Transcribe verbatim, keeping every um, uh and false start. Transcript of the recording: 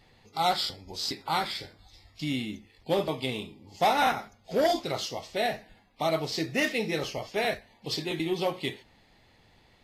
acham, você acha que quando alguém vá contra a sua fé, para você defender a sua fé, você deveria usar o quê?